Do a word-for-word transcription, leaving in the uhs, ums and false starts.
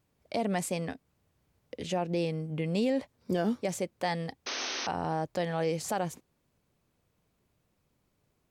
Hermesin Jardin du Nil ja, ja sitten äh, toinen oli Sarah